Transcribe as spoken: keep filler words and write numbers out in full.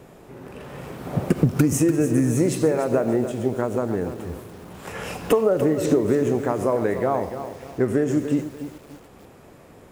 precisa desesperadamente de um casamento. Toda vez que eu vejo um casal legal, eu vejo que